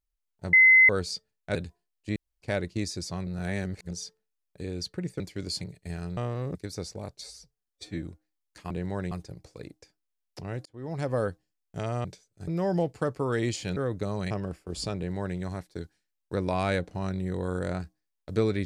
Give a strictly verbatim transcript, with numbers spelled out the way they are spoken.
Of course, added catechesis on the iambics is pretty thin through the sing and uh, gives us lots to Sunday morning contemplate. All right, so we won't have our uh, normal preparation going summer for Sunday morning. You'll have to rely upon your uh, ability